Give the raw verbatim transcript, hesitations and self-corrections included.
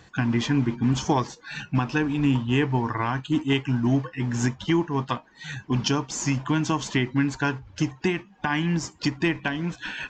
Condition becomes false. मतलब इन्हें ये बोल रहा कि एक लूप एग्जीक्यूट होता जब सीक्वेंस ऑफ स्टेटमेंट्स का कितने टाइम्स जितने टाइम्स